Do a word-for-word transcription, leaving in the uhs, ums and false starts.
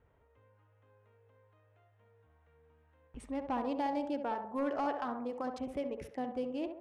इसमें पानी डालने के बाद गुड़ और आंवले को अच्छे से मिक्स कर देंगे।